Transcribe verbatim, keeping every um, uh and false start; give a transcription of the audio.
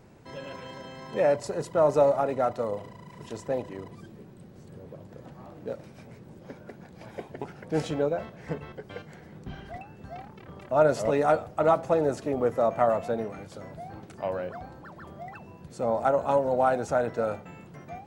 Yeah, it's, it spells out arigato, which is thank you. Yep. Didn't you know that? Honestly, I, I'm not playing this game with uh, power-ups anyway, so. All right. So I don't, I don't know why I decided to